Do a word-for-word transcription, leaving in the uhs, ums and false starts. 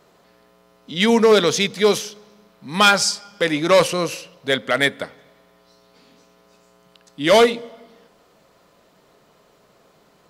y uno de los sitios más peligrosos del planeta. Y hoy